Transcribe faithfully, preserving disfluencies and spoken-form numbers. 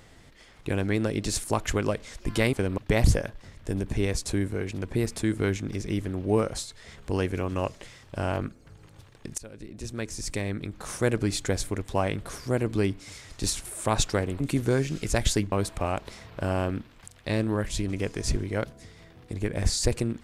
You know what I mean? Like, it just fluctuated. Like, the game for them are better than the P S two version. The P S two version is even worse, believe it or not. Um, So it just makes this game incredibly stressful to play, incredibly just frustrating. The version, it's actually most part, um, and we're actually going to get this. Here we go. Going to get our second